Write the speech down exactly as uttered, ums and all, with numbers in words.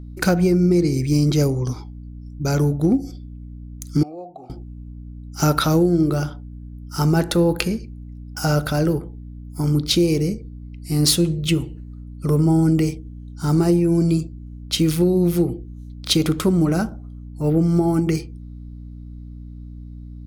Ebika by'emmere eby'enjawulo: balugu, muwogo, akawunga, amatooke, akalo, omuceere, ensujju, lumonde, amayuuni, kivuuvu, kyetutumula, obummonde.